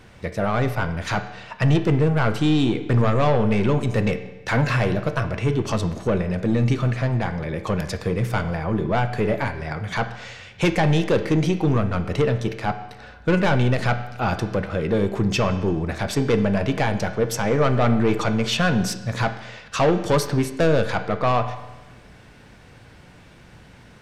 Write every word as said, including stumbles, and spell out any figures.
อยากจะเล่าให้ฟังนะครับอันนี้เป็นเรื่องราวที่เป็นไวรัลในโลกอินเทอร์เน็ตทั้งไทยแล้วก็ต่างประเทศอยู่พอสมควรเลยนะเป็นเรื่องที่ค่อนข้างดังหลายๆคนอาจจะเคยได้ฟังแล้วหรือว่าเคยได้อ่านแล้วนะครับเหตุการณ์นี้เกิดขึ้นที่กรุงลอนดอนประเทศอังกฤษครับเรื่องราวนี้นะครับถูกเปิดเผยโดยคุณจอห์นบูนะครับซึ่งเป็นบรรณาธิการจากเว็บไซต์ London Reconnections นะครับเขาโพสต์ Twitter ครับแล้วก็